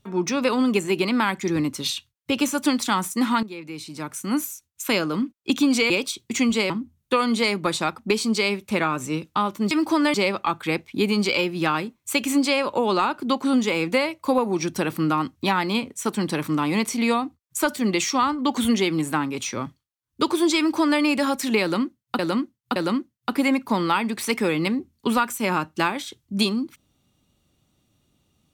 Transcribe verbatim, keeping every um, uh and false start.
burcu ve onun gezegeni Merkür yönetir. Peki Satürn transitini hangi evde yaşayacaksınız? Sayalım. İkinci ev Geç, üçüncü ev dördüncü ev Başak, beşinci ev Terazi, altıncı evin konuları ev Akrep, yedinci ev Yay, sekizinci ev Oğlak, dokuzuncu evde Kova burcu tarafından yani Satürn tarafından yönetiliyor. Satürn de şu an dokuzuncu evinizden geçiyor. dokuzuncu evin konuları neydi hatırlayalım. Akalım, akalım. Akademik konular, yüksek öğrenim, uzak seyahatler, din,